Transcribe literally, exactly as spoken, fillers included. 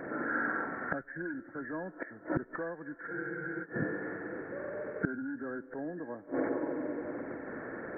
À qui il présente le corps du Christ. Et lui de répondre